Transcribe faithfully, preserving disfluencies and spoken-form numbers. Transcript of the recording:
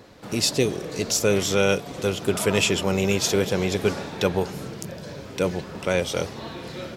He still hits those uh, those good finishes when he needs to hit them. He's a good double double player, so